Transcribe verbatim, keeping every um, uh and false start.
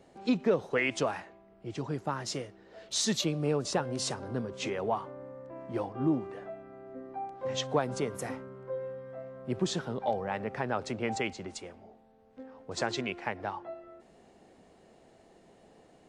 一个回转，你就会发现事情没有像你想的那么绝望，有路的。但是关键在，你不是很偶然的看到今天这一集的节目，我相信你看到